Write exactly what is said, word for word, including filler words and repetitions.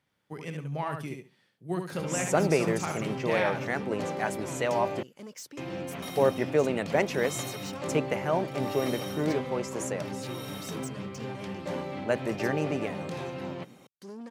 We're in the market. We're collecting. Sunbathers can enjoy our trampolines as we sail off the and experience. Or if you're feeling adventurous, take the helm and join the crew to hoist the sails. Let the journey begin.